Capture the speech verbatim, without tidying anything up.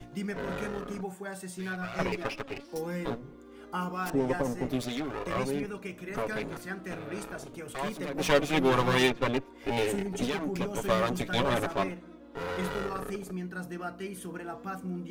Dime por qué motivo fue asesinada ella o él. Ah, vale, ya sé. ¿Tenéis miedo que crezcan, que sean terroristas y que os quiten? Soy un chico curioso y me gustaría saber. Esto lo hacéis mientras debatéis sobre la paz mundial.